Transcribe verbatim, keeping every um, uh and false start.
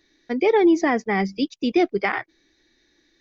آلکساندر را نیز از نزدیک دیده بودند.